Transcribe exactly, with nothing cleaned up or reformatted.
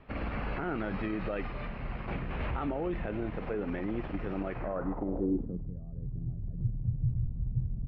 I don't know, dude, like, I'm always hesitant to play the minis because I'm like, oh, these things are going to be so chaotic.